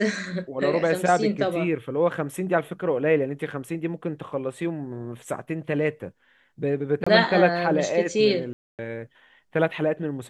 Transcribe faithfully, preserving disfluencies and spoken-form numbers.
ولا ربع ساعة خمسين طبعا. بالكتير. فاللي هو خمسين دي على فكرة قليل، يعني انت خمسين دي ممكن تخلصيهم في ساعتين ثلاثة، بثمان ثلاث لا، آه، مش حلقات من كتير. ثلاث حلقات من المسلسل.